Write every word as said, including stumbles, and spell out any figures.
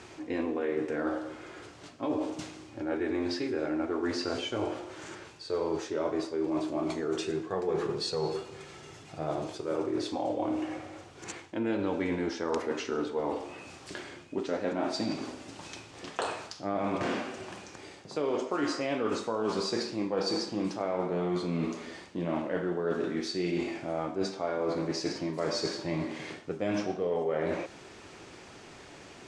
inlaid there. Oh, and I didn't even see that, another recessed shelf. So she obviously wants one here too, probably for the soap. Uh, so that'll be a small one. And then there'll be a new shower fixture as well, which I have not seen. Um, so it's pretty standard as far as a sixteen by sixteen tile goes, and you know, everywhere that you see, uh, this tile is going to be sixteen by sixteen. The bench will go away.